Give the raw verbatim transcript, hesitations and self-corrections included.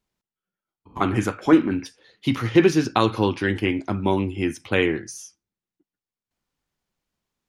Upon his appointment, he prohibited alcohol drinking among his players.